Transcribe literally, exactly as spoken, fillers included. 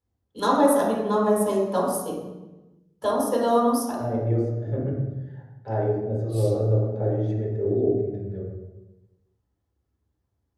Não vai saber, não vai sair tão cedo. Tão cedo ela não sai. Aí, eu, aí nessas horas dá vontade de meter o louco, entendeu?